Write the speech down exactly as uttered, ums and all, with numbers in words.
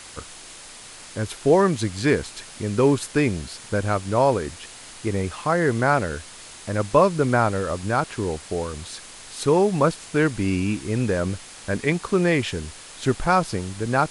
As forms exist in those things that have knowledge in a higher manner and above the manner of natural forms, so must there be in them an inclination surpassing the natural